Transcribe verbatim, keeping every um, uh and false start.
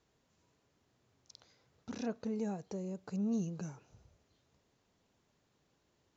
проклятая книга